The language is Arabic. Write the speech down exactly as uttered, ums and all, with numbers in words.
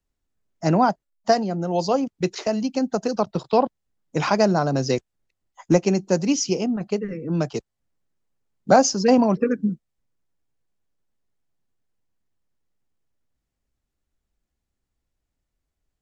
انواع تانية من الوظائف بتخليك انت تقدر تختار الحاجه اللي على مزاجك. لكن التدريس يا اما كده يا اما كده. بس زي ما قلت لك.